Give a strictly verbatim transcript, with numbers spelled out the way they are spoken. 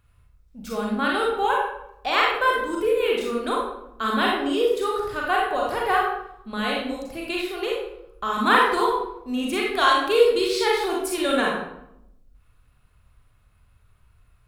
জন্মানোর পর এক বা দুদিনের জন্য আমার নীল চোখ থাকার কথাটা মায়ের মুখ থেকে শুনে আমার তো নিজের কানকেই বিশ্বাস হচ্ছিল না।